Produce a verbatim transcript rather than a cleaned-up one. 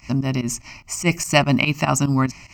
them that is six, seven, eight thousand words.